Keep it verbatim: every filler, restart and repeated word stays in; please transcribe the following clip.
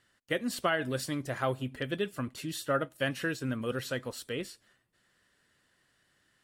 Get inspired listening to how he pivoted from two startup ventures in the motorcycle space